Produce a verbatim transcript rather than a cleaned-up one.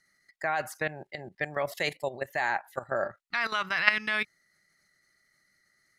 God's been been real faithful with that for her. I love that. I know